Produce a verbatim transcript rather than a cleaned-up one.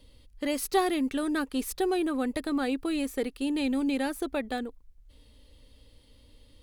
రెస్టారెంట్లో నాకిష్టమైన వంటకం అయిపోయేసరికి నేను నిరాశపడ్డాను.